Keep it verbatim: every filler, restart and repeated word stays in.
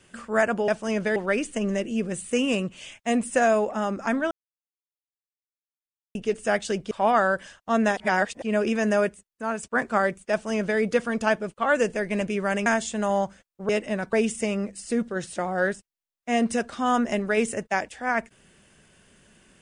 incredible, definitely a very racing that he was seeing. And so um, I'm really he gets to actually get a car on that car, you know, even though it's not a sprint car, it's definitely a very different type of car that they're going to be running national and racing superstars. And to come and race at that track,